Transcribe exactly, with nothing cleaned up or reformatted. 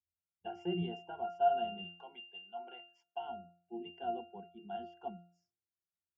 La serie está basada en el cómic del nombre Spawn publicado por Image Comics.